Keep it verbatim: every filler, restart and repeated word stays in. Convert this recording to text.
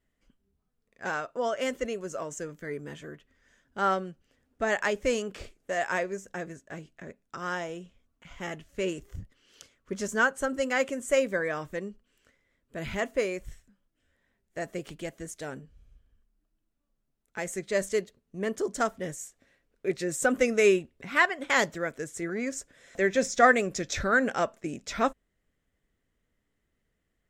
Uh, well, Anthony was also very measured. Um, but I think that I was, I was, I, I, I had faith, which is not something I can say very often, but I had faith that they could get this done. I suggested mental toughness, which is something they haven't had throughout this series. They're just starting to turn up the tough.